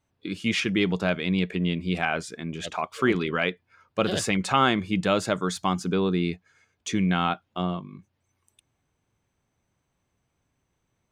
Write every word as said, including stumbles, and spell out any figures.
he should be able to have any opinion he has and just talk freely, right? But at yeah. the same time, he does have a responsibility to not um,